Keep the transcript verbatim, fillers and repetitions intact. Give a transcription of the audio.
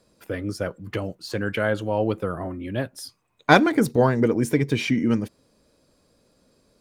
things that don't synergize well with their own units. AdMech is boring, but at least they get to shoot you in the